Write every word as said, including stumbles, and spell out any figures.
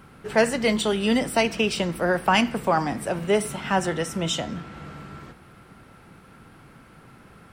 Presidential Unit Citation for her fine performance of this hazardous mission.